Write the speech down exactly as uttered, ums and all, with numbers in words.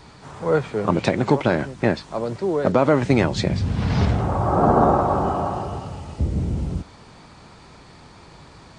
I'm a technical player, yes. Above everything else, yes.